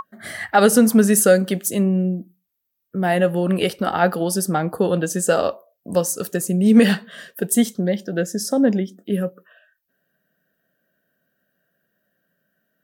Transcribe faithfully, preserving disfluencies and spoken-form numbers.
Aber sonst muss ich sagen, gibt's in meiner Wohnung echt nur ein großes Manko und das ist auch was, auf das ich nie mehr verzichten möchte und das ist Sonnenlicht. Ich hab